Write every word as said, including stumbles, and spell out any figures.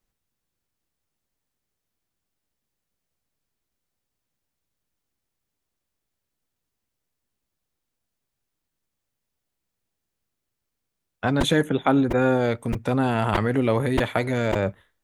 انا شايف الحل ده كنت انا هعمله لو هي حاجة